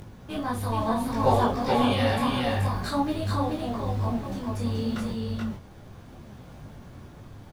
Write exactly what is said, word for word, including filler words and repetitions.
มาซ้อมโกหกตัวนี้เขาไม่ได้เขาไม่ได้โกหกจริงๆ